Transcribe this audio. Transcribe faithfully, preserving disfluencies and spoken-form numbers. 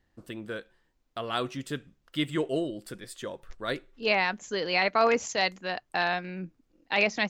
something that allowed you to give your all to this job, right? Yeah, absolutely. I've always said that, um, I guess when I